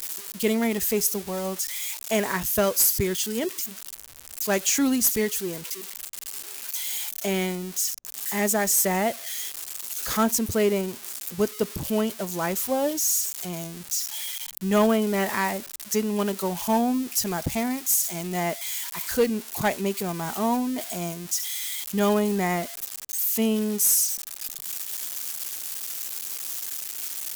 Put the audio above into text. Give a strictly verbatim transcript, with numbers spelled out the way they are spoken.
getting ready to face the world, and I felt spiritually empty, like truly spiritually empty. And as I sat contemplating what the point of life was, and knowing that I didn't want to go home to my parents, and that I couldn't quite make it on my own, and knowing that things